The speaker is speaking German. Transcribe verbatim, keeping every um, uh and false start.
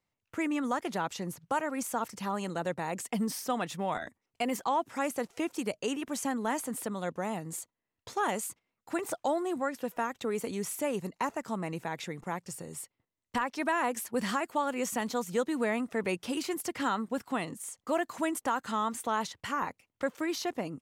premium luggage options, buttery soft Italian leather bags, and so much more. And is all priced at fifty to eighty percent less than similar brands. Plus, Quince only works with factories that use safe and ethical manufacturing practices. Pack your bags with high-quality essentials you'll be wearing for vacations to come with Quince. Go to quince.com slash pack for free shipping